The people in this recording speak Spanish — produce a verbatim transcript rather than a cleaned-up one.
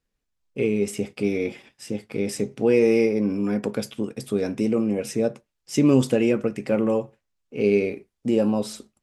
eh, si es que, si es que se puede en una época estu- estudiantil o universidad. Sí me gustaría practicarlo, eh, digamos,